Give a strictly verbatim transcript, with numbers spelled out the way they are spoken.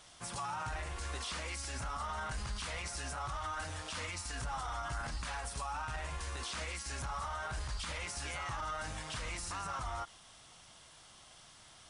That's why the chase is on, chase is on, chase is on. That's why the chase is on, chase is on, chase is on.